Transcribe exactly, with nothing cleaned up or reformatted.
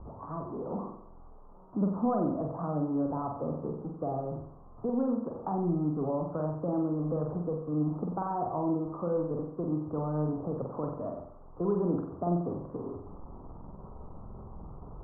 tell you. The point of telling you about this is to say, it was unusual for a family of their position to buy all new clothes at a city store and take a portrait. It was an expensive treat.